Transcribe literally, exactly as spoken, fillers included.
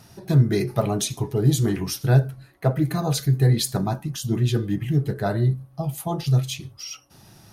Destaca també per l'enciclopedisme il·lustrat que aplicava els criteris temàtics d'origen bibliotecari al fons d'arxius.